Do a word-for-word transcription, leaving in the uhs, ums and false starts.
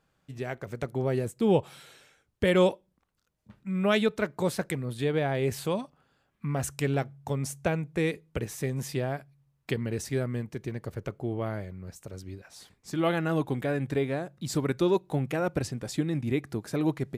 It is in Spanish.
y ya Café Tacuba ya estuvo. Pero no hay otra cosa que nos lleve a eso más que la constante presencia que merecidamente tiene Café Tacuba en nuestras vidas. Se lo ha ganado con cada entrega y sobre todo con cada presentación en directo, que es algo que